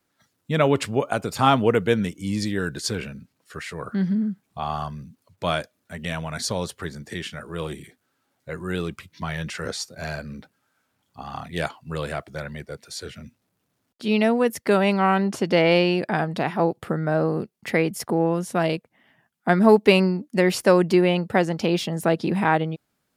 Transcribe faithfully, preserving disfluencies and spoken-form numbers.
you know, which w- at the time would have been the easier decision for sure. Mm-hmm. Um, but again, when I saw this presentation, it really, it really piqued my interest. And uh, yeah, I'm really happy that I made that decision. Do you know what's going on today um, to help promote trade schools? Like, I'm hoping they're still doing presentations like you had in